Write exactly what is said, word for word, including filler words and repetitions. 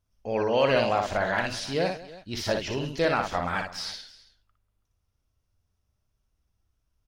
oloren la fragància i s'ajunten afamats.